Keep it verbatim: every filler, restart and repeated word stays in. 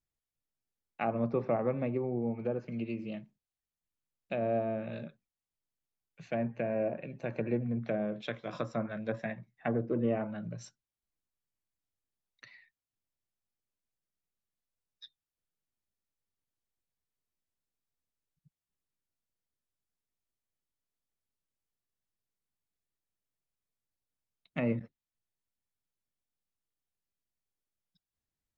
على ما توفر، عقبال ما يجيبوا مدرس إنجليزي يعني. آه فأنت أنت كلمني أنت بشكل أخص عن الهندسة، يعني حابب تقول لي إيه عن الهندسة؟ أيوه.